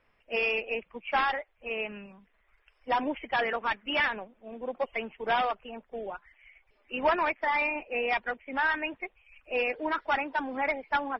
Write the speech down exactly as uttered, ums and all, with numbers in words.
eh, escuchar eh, la música de Los Guardianos, un grupo censurado aquí en Cuba. Y bueno, esa es eh, aproximadamente eh, unas cuarenta mujeres estamos